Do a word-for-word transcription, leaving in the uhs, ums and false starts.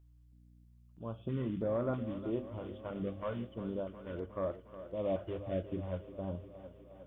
ماشین ایده‌آلم دیژه پنجشنبه‌هایی که میرم سر کار و بقیه تعطیل هستن.